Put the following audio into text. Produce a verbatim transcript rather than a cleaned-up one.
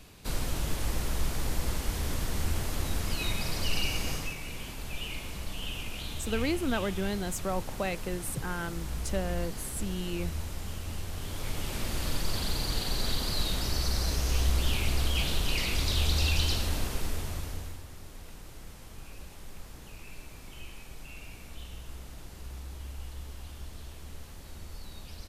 So the reason that we're doing this real quick is um, to see